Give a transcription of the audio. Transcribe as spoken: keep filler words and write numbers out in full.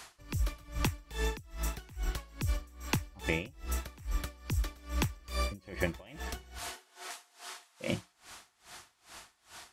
Okay. Insertion point. Okay.